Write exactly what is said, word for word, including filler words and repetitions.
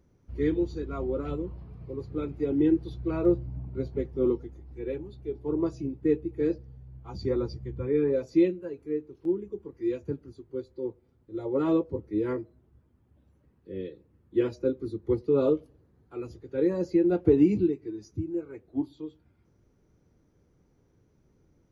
que hemos elaborado con los planteamientos claros respecto de lo que queremos, que en forma sintética es hacia la Secretaría de Hacienda y Crédito Público, porque ya está el presupuesto elaborado, porque ya, eh, ya está el presupuesto dado, a la Secretaría de Hacienda pedirle que destine recursos